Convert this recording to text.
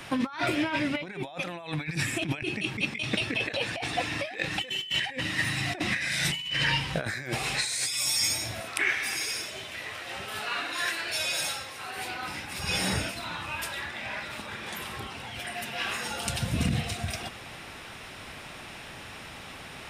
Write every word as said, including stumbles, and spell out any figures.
bathroom లోపల పెట్టి